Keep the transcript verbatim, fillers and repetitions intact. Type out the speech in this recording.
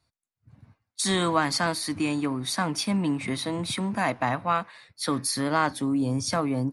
至晚上十点有上千名学生胸戴白花手持蜡烛沿校园